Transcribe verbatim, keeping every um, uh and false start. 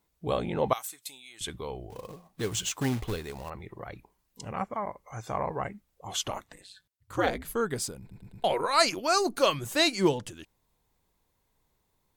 Well, you know, about fifteen years ago, uh, there was a screenplay they wanted me to write. And I thought, I thought, all right, I'll start this. Craig Ferguson. All right, welcome. Thank you all to the